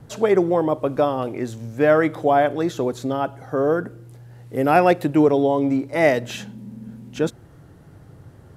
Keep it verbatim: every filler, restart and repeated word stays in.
The best way to warm up a gong is very quietly so it's not heard. And I like to do it along the edge, just